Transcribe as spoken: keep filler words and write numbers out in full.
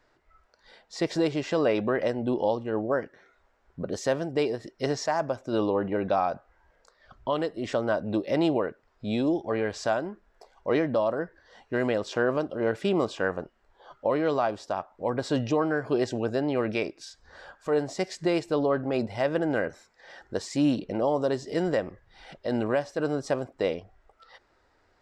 Six days you shall labor and do all your work, but the seventh day is a Sabbath to the Lord your God. On it you shall not do any work, you or your son or your daughter, your male servant or your female servant, or your livestock, or the sojourner who is within your gates. For in six days the Lord made heaven and earth, the sea, and all that is in them, and rested on the seventh day.